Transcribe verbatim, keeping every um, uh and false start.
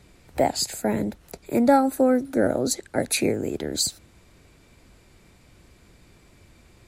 best friend, and all four girls are cheerleaders.